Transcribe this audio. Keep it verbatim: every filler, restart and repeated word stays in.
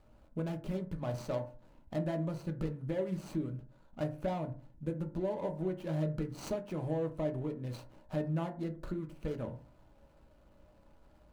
When I came to myself, and that must have been very soon, I found that the blow of which I had been such a horrified witness had not yet proved fatal.